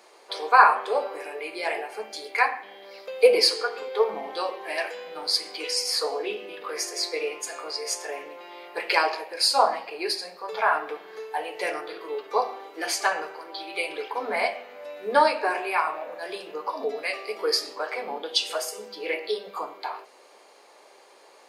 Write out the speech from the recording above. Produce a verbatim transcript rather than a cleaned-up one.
trovato per alleviare la fatica ed è soprattutto un modo per non sentirsi soli in questa esperienza così estremi, perché altre persone che io sto incontrando all'interno del gruppo la stanno condividendo con me, noi parliamo una lingua comune e questo in qualche modo ci fa sentire in contatto.